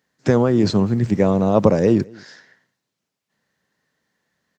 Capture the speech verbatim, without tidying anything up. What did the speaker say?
tema y eso no significaba nada para ellos.